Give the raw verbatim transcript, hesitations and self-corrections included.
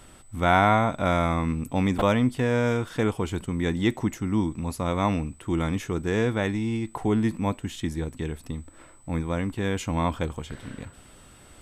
و امیدواریم که خیلی خوشتون بیاد. یه کوچولو مصاحبهمون طولانی شده ولی کلی ما توش چیز یاد گرفتیم. امیدواریم که شما هم خیلی خوشتون بیاد.